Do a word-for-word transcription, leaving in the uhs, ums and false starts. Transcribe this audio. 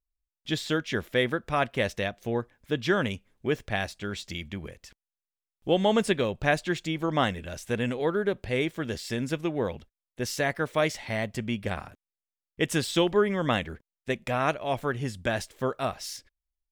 Just search your favorite podcast app for The Journey with Pastor Steve DeWitt. Well, moments ago, Pastor Steve reminded us that in order to pay for the sins of the world, the sacrifice had to be God. It's a sobering reminder that God offered His best for us.